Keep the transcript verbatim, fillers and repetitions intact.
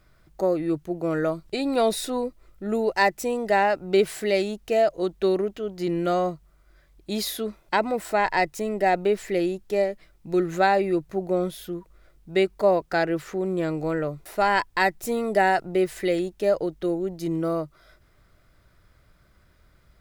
ko yopugon lo. Inyosu lu atinga befle ike autoroute du nord isu. Amufa atinga befle ike boulevard yopugon su beko carrefour Niangon lo. Fa atinga befle ike autoroute du nord